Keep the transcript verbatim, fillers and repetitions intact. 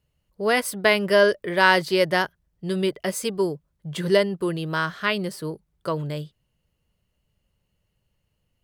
West Bengal ꯔꯥꯖ꯭ꯌꯗ ꯅꯨꯃꯤꯠ ꯑꯁꯤꯕꯨ ꯓꯨꯂꯟ ꯄꯨꯔꯅꯤꯃꯥ ꯍꯥꯏꯅꯁꯨ ꯀꯧꯅꯩ꯫